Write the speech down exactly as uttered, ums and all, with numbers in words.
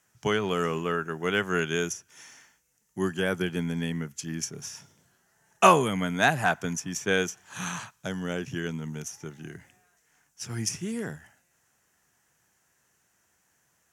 spoiler alert or whatever it is, we're gathered in the name of Jesus. Oh, and when that happens, he says, I'm right here in the midst of you. So he's here.